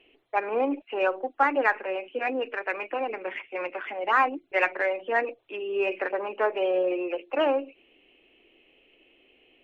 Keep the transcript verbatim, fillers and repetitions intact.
También se ocupa de la prevención y el tratamiento del envejecimiento general, de la prevención y el tratamiento del estrés,